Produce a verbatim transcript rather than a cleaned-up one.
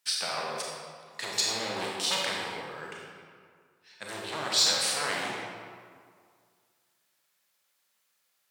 style of continually keeping the word, and then you are set free